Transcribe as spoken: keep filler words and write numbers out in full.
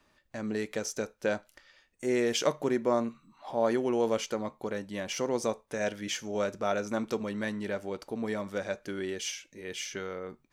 emlékeztette. És akkoriban, ha jól olvastam, akkor egy ilyen sorozatterv is volt, bár ez nem tudom, hogy mennyire volt komolyan vehető, és, és